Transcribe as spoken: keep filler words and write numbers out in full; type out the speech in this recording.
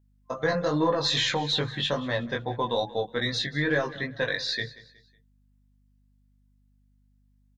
La band allora si sciolse ufficialmente poco dopo per inseguire altri interessi.